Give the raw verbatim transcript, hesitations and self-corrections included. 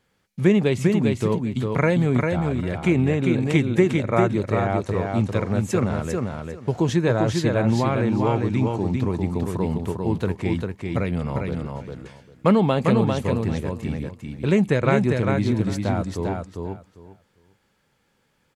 Veniva istituito, Veniva istituito il Premio, il Premio Italia, che, nel, che, nel, che del che Radioteatro Teatro Internazionale, internazionale può considerarsi, può considerarsi l'annuale luogo di incontro e di confronto, oltre che il Premio Nobel. Premio Nobel. Ma non mancano, Ma non mancano risvolti negativi. negativi. L'ente radio televisivo di Stato, Stato